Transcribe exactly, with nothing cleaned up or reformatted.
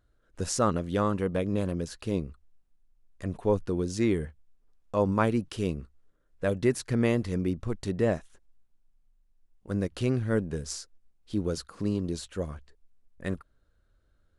the son of yonder magnanimous king. And quoth the wazir, O mighty king, thou didst command him be put to death. When the king heard this, he was clean distraught, and